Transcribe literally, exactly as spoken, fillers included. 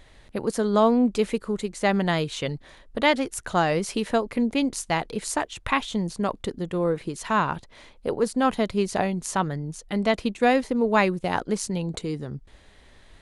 It was a long, difficult examination, but at its close he felt convinced that, if such passions knocked at the door of his heart, it was not at his own summons, and that he drove them away without listening to them.